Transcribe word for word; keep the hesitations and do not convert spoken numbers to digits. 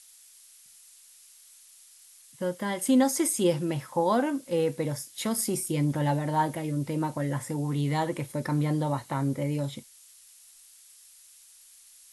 Total, sí, no sé si es mejor, eh, pero s- yo sí siento la verdad que hay un tema con la seguridad que fue cambiando bastante, digo, yo-